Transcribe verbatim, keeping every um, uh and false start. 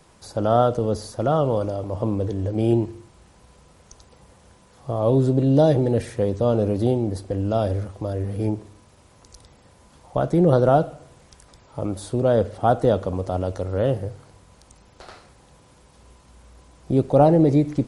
सलातु वस्सलामु अला मुहम्मदिल अमीन। अऊज़ु बिल्लाहि मिनश शैतानिर रजीम, बिस्मिल्लाहिर रहमानिर रहीम। ख़वातीन व हज़रात, हम सूरह फातिहा का मुताला कर रहे हैं। ये कुरान मजीद की